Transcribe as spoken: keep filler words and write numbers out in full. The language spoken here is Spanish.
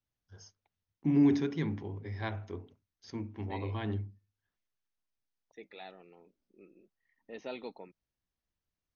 Es mucho tiempo, es harto. Son como dos Sí, años. sí, claro, no. mm, Es algo